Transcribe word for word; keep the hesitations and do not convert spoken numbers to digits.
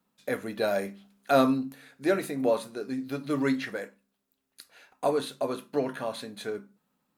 every day. Um, the only thing was that the, the, the reach of it. I was I was broadcasting to